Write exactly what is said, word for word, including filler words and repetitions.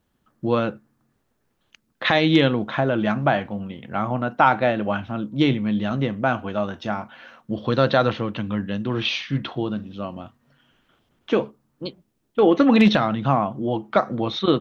我开夜路开了两百公里，然后呢，大概晚上夜里面两点半回到的家。我回到家的时候，整个人都是虚脱的，你知道吗？就你就我这么跟你讲，你看啊，我刚我是